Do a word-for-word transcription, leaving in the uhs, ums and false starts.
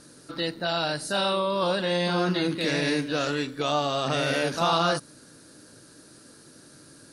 तसव्वुर उनके दरगाह खास